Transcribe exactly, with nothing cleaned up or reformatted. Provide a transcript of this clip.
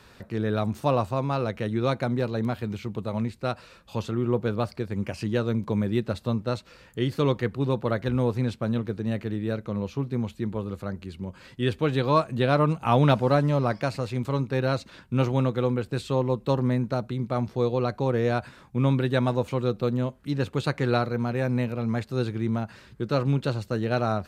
que le lanzó a la fama, la que ayudó a cambiar la imagen de su protagonista, José Luis López Vázquez, encasillado en comedietas tontas, e hizo lo que pudo por aquel nuevo cine español que tenía que lidiar con los últimos tiempos del franquismo. Y después llegó, llegaron a una por año, La casa sin fronteras, No es bueno que el hombre esté solo, Tormenta, Pim Pam Fuego, La Corea, Un hombre llamado Flor de Otoño, y después Aquelarre, Marea Negra, El maestro de esgrima y otras muchas, hasta llegar a